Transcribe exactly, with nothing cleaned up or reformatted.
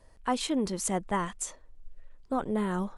I shouldn't have said that. Not now.